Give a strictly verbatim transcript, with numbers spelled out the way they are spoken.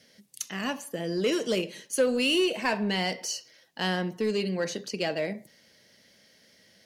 Absolutely. So we have met um, through leading worship together.